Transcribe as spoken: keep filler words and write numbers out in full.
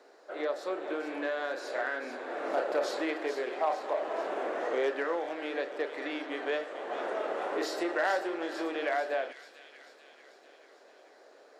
يصد الناس عن التصديق بالحق ويدعوهم إلى التكذيب به استبعاد نزول العذاب.